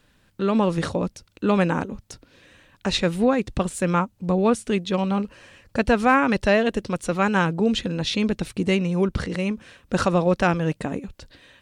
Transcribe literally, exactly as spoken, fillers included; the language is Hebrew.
לא מרוויחות, לא מנהלות. השבוע התפרסמה בוול סטריט ג'ורנל כתבה המתארת את מצבן העגום של נשים בתפקידי ניהול בכירים בחברות האמריקאיות.